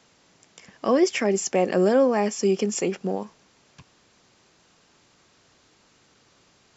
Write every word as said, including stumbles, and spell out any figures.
Always try to spend a little less so you can save more.